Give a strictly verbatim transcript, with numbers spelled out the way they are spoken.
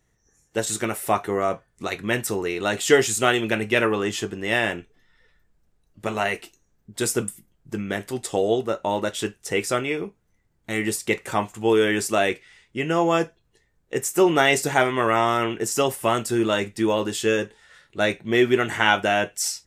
that's just gonna fuck her up, like, mentally. Like, sure, she's not even gonna get a relationship in the end. But, like, just the the mental toll that all that shit takes on you. And you just get comfortable. You're just like, you know what? It's still nice to have him around. It's still fun to, like, do all this shit. Like, maybe we don't have that